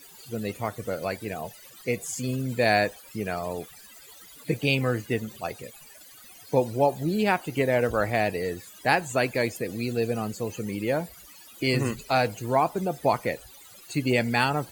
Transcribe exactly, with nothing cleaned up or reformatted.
when they talked about, like, you know, it seemed that, you know, the gamers didn't like it. But what we have to get out of our head is that zeitgeist that we live in on social media is mm-hmm. a drop in the bucket to the amount of